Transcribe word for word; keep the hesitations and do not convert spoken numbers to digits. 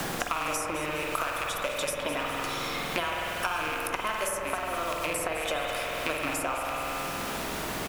on this new cartridge that just came out. Now, um, I have this funny little inside joke with myself.